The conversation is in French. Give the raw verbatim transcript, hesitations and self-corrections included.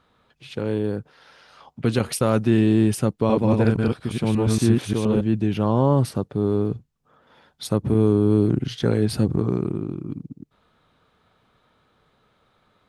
Je dirais, euh, on peut dire que ça a des, ça peut avoir des répercussions nocives sur la vie des gens. Ça peut, ça peut, je dirais, ça peut